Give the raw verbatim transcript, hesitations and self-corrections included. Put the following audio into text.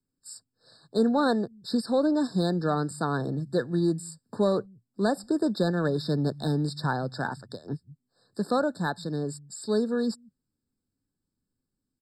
In one, she's holding a hand-drawn sign that reads, quote, "Let's be the generation that ends child trafficking." The photo caption is, "Slavery